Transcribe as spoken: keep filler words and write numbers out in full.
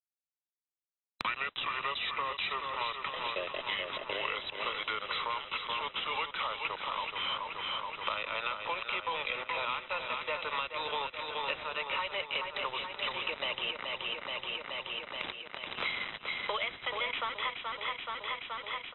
U S-Präsident Trump zur Zurückhaltung auf. Bei einer Kundgebung in Caracas erklärte Maduro, es würde keine endlosen Kriege mehr geben. U S-Präsident Trump hat